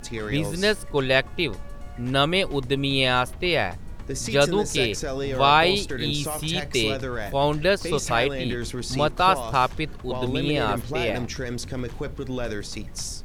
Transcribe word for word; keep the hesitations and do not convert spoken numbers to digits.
Business कोलैक्टिव नमें उद्यमियें आस्तै ऐ, जदूं के वाई ई सी ते फाउंडर्स सोसाइटी मता स्थापित उद्यमियें आस्तै ऐ।